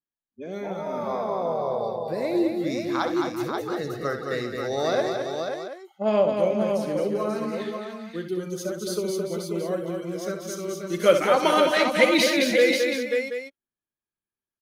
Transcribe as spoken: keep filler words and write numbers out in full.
Yeah. Oh, baby, how you doing, birthday boy? Oh, Gomez, you know why we're doing this episode? What we are doing this episode? Because I'm on vacation, baby.